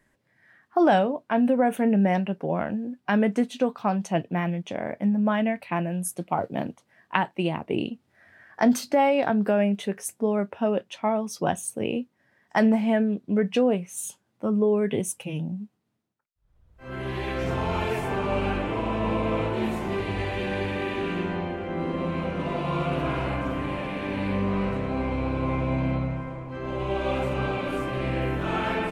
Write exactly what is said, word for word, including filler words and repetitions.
Hello, I'm the Reverend Amanda Bourne. I'm a digital content manager in the Minor Canons department at the Abbey, and today I'm going to explore poet Charles Wesley and the hymn Rejoice, the Lord is King.